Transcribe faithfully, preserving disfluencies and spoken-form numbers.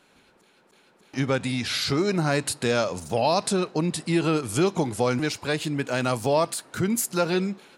Über die Schönheit der Worte und ihre Wirkung wollen wir sprechen mit einer Wortkünstlerin,